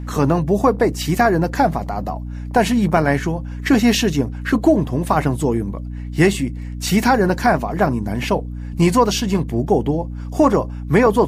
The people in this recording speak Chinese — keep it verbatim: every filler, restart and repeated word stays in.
可能不会被其他人的看法打倒，但是一般来说，这些事情是共同发生作用的。也许其他人的看法让你难受，你做的事情不够多，或者没有做